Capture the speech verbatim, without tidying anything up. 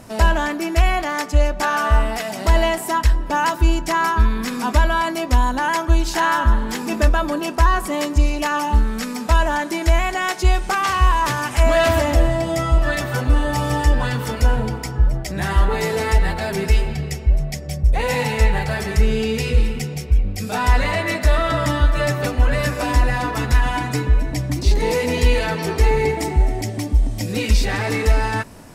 Balandi nena chepa, balesa pafita, abalandi balangwisha, mipemba muni pasenjila. Balandi nena chepa, mwen fumu, mwen fumu, na wela nakabili, eh nakabili. Baleni toke femule bala banandi, chiteni ya mudeti, ni shalila.